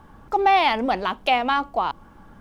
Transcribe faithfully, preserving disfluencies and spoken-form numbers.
ก็แม่เหมือนรักแกมากกว่า